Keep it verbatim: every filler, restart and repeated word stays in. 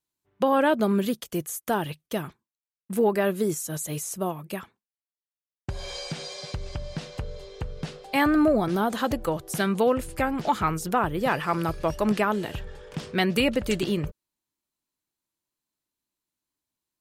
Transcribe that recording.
Bara de riktigt starka vågar visa sig svaga. En månad hade gått sedan Wolfgang och hans vargar hamnat bakom galler. Men det betydde inte